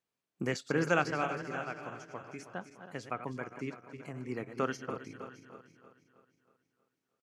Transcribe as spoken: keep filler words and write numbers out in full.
Després de la seva retirada com esportista, es va convertir en director esportiu.